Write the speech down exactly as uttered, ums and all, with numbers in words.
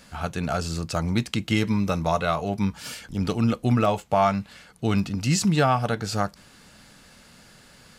hat ihn also sozusagen mitgegeben. Dann war der oben in der Umlaufbahn. Und in diesem Jahr hat er gesagt,